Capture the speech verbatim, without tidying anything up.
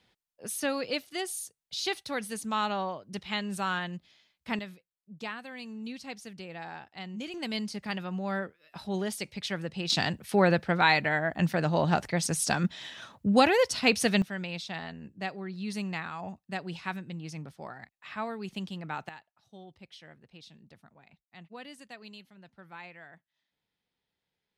So if this shift towards this model depends on kind of gathering new types of data and knitting them into kind of a more holistic picture of the patient for the provider and for the whole healthcare system, what are the types of information that we're using now that we haven't been using before? How are we thinking about that whole picture of the patient in a different way? And what is it that we need from the provider